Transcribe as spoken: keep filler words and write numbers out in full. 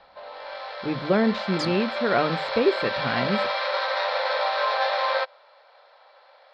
We've learned she needs her own space at times,